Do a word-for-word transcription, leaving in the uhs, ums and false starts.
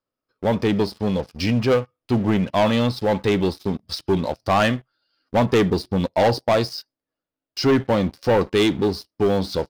one tablespoon of ginger, two green onions, one tablespoon of thyme, one tablespoon allspice, three point four tablespoons of